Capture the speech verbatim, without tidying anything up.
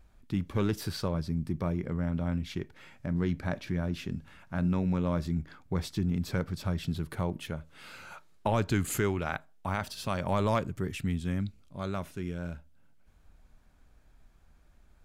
depoliticising debate around ownership and repatriation and normalising Western interpretations of culture. I do feel that. I have to say, I like the British Museum. I love the... Uh,